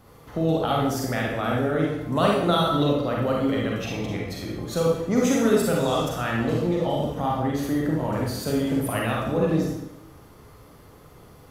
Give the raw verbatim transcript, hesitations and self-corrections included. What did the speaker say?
pull out of the schematic library might not look like what you end up changing it to. So you should really spend a lot of time looking at all the properties for your components so you can find out what it is